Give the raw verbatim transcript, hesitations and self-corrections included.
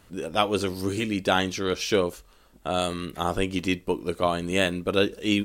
that was a really dangerous shove. Um, I think he did book the guy in the end, but he